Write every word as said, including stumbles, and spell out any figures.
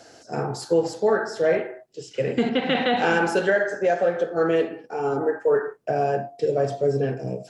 um, school sports, right? Just kidding. um, so direct the athletic department um, report uh, to the vice president of